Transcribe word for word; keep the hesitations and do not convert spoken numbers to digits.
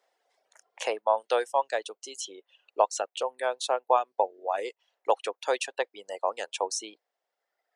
期望對方繼續支持落實中央相關部委陸續推出的便利港人措施